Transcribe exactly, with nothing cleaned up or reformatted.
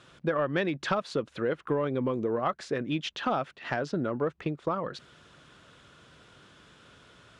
There are many tufts of thrift growing among the rocks, and each tuft has a number of pink flowers.